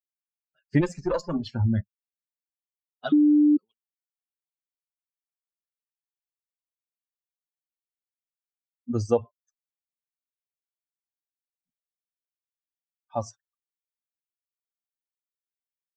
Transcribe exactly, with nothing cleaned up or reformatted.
في ناس كتير اصلا مش فاهماك. بالظبط. حصل.